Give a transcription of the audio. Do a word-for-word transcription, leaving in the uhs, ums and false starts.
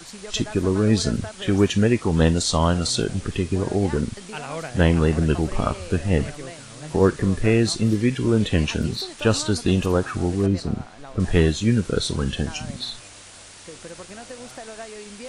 particular reason, to which medical men assign a certain particular organ, namely the middle part of the head, for it compares individual intentions just as the intellectual reason compares universal intentions.